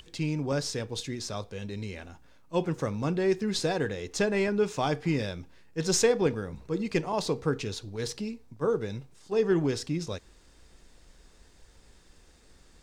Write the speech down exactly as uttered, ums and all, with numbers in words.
fifteen West Sample Street, South Bend, Indiana. Open from Monday through Saturday, ten a.m. to five p.m. It's a sampling room, but you can also purchase whiskey, bourbon, flavored whiskeys like